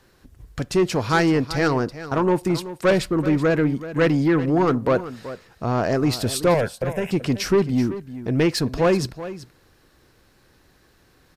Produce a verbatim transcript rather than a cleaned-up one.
potential high-end talent. I don't know if these freshmen will be ready, ready year one, but uh, at least to start. But if they can contribute and make some plays,